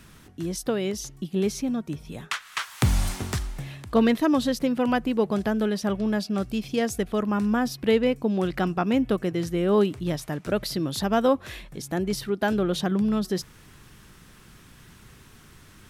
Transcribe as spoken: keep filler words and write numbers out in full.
y esto es Iglesia Noticia. Comenzamos este informativo contándoles algunas noticias de forma más breve, como el campamento que desde hoy y hasta el próximo sábado están disfrutando los alumnos de